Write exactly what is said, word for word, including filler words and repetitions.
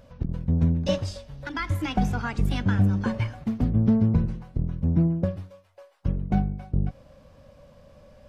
Bitch, I'm about to smack you so hard your tampon's gonna pop out.